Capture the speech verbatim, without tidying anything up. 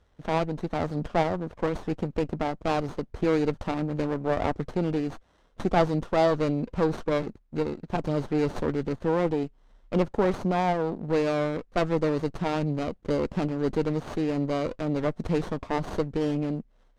five and two thousand twelve, of course, we can think about that as a period of time when there were more opportunities. two thousand twelve in post where the Fatah has reasserted authority. And of course now, wherever there was a time that the kind of legitimacy and the and the reputational costs of being in